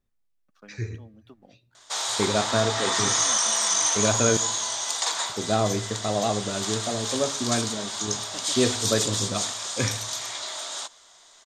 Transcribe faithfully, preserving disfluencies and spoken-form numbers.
Foi muito, muito bom. É engraçado, é engraçado. Portugal, aí você fala lá no Brasil, fala, como assim vai no Brasil? Esqueça que vai em Portugal.